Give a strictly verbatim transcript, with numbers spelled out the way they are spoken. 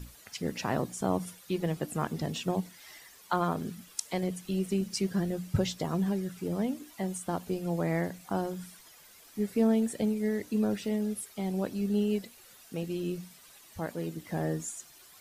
to your child self, even if it's not intentional. Um, and it's easy to kind of push down how you're feeling and stop being aware of your feelings and your emotions and what you need, maybe partly because